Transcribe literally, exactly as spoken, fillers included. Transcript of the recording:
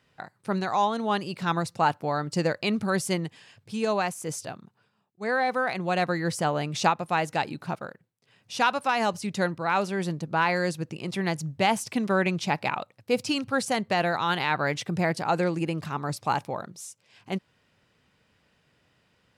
From their all-in-one e-commerce platform to their in-person P O S system. Wherever and whatever you're selling, Shopify's got you covered. Shopify helps you turn browsers into buyers with the internet's best converting checkout, fifteen percent better on average compared to other leading commerce platforms. And